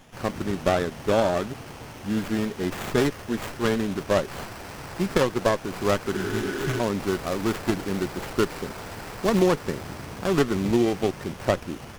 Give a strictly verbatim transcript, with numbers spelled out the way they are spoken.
accompanied by a dog using a safe restraining device. Details about this record are listed in the description. One more thing. I live in Louisville, Kentucky.